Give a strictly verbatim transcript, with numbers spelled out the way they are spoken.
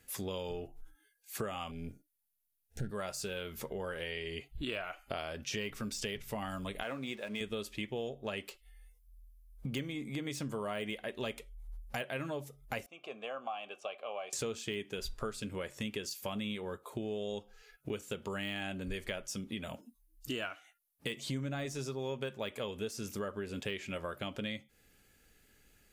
flow from Progressive or a yeah uh, Jake from State Farm. Like, I don't need any of those people. Like, give me give me some variety. I like I, I don't know if I think in their mind it's like, oh, I associate this person who I think is funny or cool with the brand, and they've got some, you know, yeah, it humanizes it a little bit. Like, oh, this is the representation of our company.